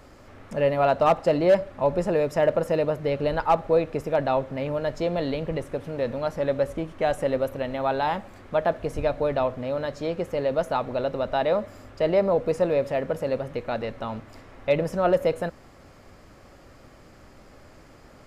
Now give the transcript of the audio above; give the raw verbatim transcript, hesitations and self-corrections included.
रहने वाला। तो आप चलिए ऑफिशियल वेबसाइट पर सिलेबस देख लेना, अब कोई किसी का डाउट नहीं होना चाहिए। मैं लिंक डिस्क्रिप्शन दे दूंगा सिलेबस की कि क्या सिलेबस रहने वाला है, बट अब किसी का कोई डाउट नहीं होना चाहिए कि सिलेबस आप गलत बता रहे हो। चलिए मैं ऑफिशियल वेबसाइट पर सिलेबस दिखा देता हूँ। एडमिशन वाले सेक्शन